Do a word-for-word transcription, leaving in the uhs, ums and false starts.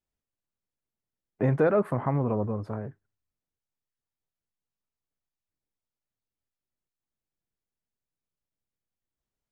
انت ايه رايك في محمد رمضان صحيح؟